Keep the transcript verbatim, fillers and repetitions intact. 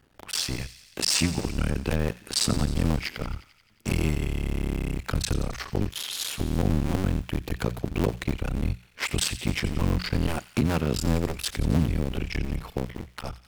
Rusije. Sigurno je da je sama Njemačka i kancelar Scholz su u ovom momentu itekako blokirani što se tiče donošenja i na razne Evropske unije određenih odluka.